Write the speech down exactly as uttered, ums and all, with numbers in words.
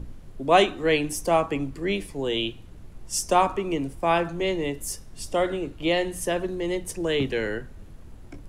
light rain stopping briefly, stopping in five minutes, starting again seven minutes later.